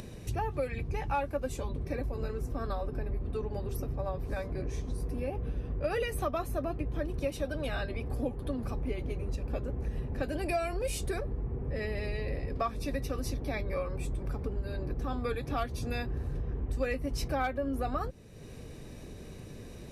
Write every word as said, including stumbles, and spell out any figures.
Böylelikle arkadaş olduk. Telefonlarımızı falan aldık. Hani bir durum olursa falan filan görüşürüz diye. Öyle sabah sabah bir panik yaşadım yani. Bir korktum kapıya gelince kadın. Kadını görmüştüm. Ee, bahçede çalışırken görmüştüm kapının önünde. Tam böyle tarçını tuvalete çıkardığım zaman